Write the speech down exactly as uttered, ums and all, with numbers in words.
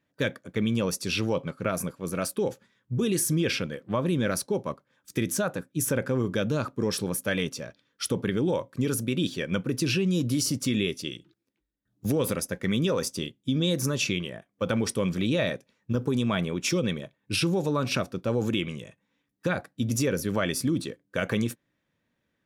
как окаменелости животных разных возрастов, были смешаны во время раскопок в тридцатых и сороковых годах прошлого столетия, что привело к неразберихе на протяжении десятилетий. Возраст окаменелостей имеет значение, потому что он влияет на понимание учеными живого ландшафта того времени, как и где развивались люди, как они